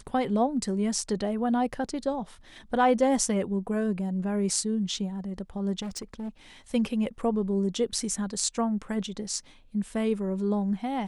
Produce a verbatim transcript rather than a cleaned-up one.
quite long till yesterday, when I cut it off, but I dare say it will grow again very soon," she added apologetically, thinking it probable the gypsies had a strong prejudice in favour of long hair,